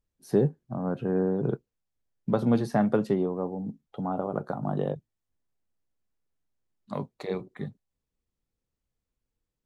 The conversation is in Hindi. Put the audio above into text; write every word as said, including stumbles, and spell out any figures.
से। और अ, बस मुझे सैंपल चाहिए होगा, वो तुम्हारा वाला काम आ जाएगा। Okay okay.